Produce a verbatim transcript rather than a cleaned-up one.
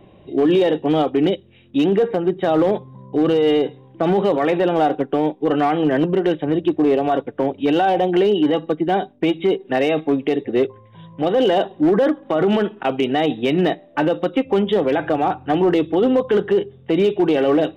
ஒல்லியா இருக்கணும் அப்படின்னு எங்க சந்திச்சாலும் ஒரு சமூக வலைதளங்களா இருக்கட்டும், ஒரு நான்கு நண்பர்கள் சந்திக்கக்கூடிய இடமா இருக்கட்டும், எல்லா இடங்களையும் இதை பத்தி தான் பேச்சு நிறைய போய்கிட்டே இருக்குது. முதல்ல உடற்பருமன் அப்படின்னா என்ன, அதை பத்தி கொஞ்சம் விளக்கமா நம்மளுடைய பொதுமக்களுக்கு தெரியக்கூடிய அளவுல